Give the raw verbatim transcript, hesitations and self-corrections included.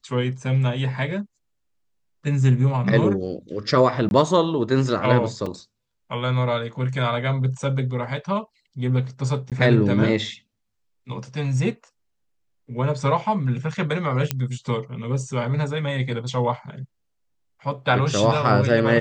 شوية سمنة أي حاجة، تنزل بيهم على النار. حلو، وتشوح البصل وتنزل عليها اه، بالصلصة. الله ينور عليك، واركن على جنب تسبك براحتها. تجيب لك الطاسة التيفال حلو تمام، ماشي. نقطتين زيت. وانا بصراحة من الفراخ البانيه ما بعملهاش بفيجيتار، انا بس بعملها زي ما هي كده بشوحها يعني. حط على الوش ده بتشوحها زي ما هي واقلب